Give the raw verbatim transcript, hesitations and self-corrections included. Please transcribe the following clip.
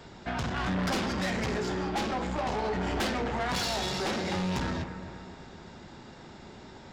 on the phone and around, baby.